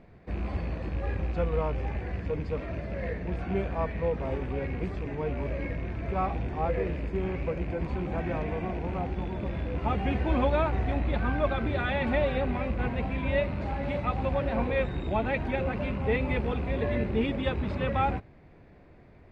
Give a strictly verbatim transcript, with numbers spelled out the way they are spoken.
चल रहा संसद, उसमें आप लोग आए हुए नहीं सुनवाई होती, क्या आगे इससे बड़ी जनसंख्या आंदोलन होगा आप लोगों का? हाँ बिल्कुल होगा, क्योंकि हम लोग अभी आए हैं ये मांग करने के लिए कि आप लोगों ने हमें वादा किया था कि देंगे बोल के, लेकिन नहीं दिया पिछले बार।